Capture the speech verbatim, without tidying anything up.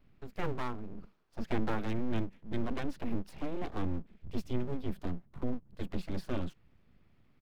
så skal han bare ringe. Så skal han bare ringe, men, men hvordan skal han tale om de stigende udgifter på det specialiserede